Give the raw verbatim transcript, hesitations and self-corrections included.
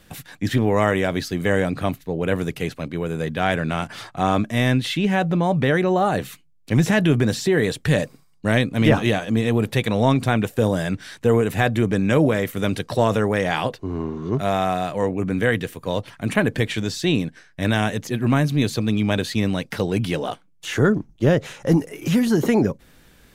these people were already obviously very uncomfortable, whatever the case might be, whether they died or not. Um, and she had them all buried alive. And this had to have been a serious pit. Right? I mean, yeah. yeah. I mean, it would have taken a long time to fill in. There would have had to have been no way for them to claw their way out, mm-hmm. uh, or it would have been very difficult. I'm trying to picture the scene, and uh, it, it reminds me of something you might have seen in, like, Caligula. Sure. Yeah. And here's the thing, though.